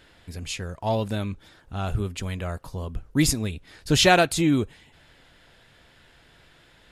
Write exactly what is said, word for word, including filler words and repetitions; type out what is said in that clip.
I'm sure all of them uh, who have joined our club recently. So shout out to